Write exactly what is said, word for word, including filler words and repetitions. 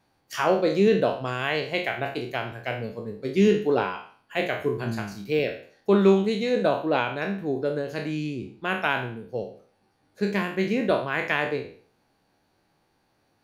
เขาไปยื่นดอกไม้ให้กับนักกิจกรรมทางการเมืองคนหนึ่งไปยื่นกุหลาบให้กับคุณพันศักดิ์ศรีเทพคุณลุงที่ยื่นดอกกุหลาบนั้นถูกดำเนินคดีมาตราหนึ่งหนึ่งหกคือการไปยื่นดอกไม้กลายเป็น